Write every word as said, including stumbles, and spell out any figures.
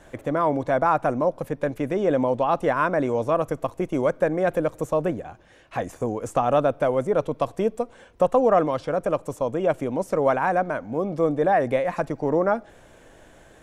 اجتماع متابعة الموقف التنفيذي لموضوعات عمل وزارة التخطيط والتنمية الاقتصادية، حيث استعرضت وزيرة التخطيط تطور المؤشرات الاقتصادية في مصر والعالم منذ اندلاع جائحة كورونا